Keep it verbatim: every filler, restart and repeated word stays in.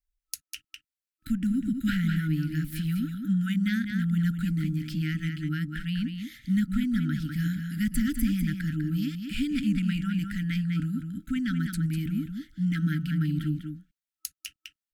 Kundu guku kuhana wega biũ, mwena na mwena kwĩna nyeki ya rangi wa green na kwĩna mahiga. Gatagatĩ hena karũĩ, hena irĩma ironekana igũrũ, kwĩna matu meru na mangĩ mairũ.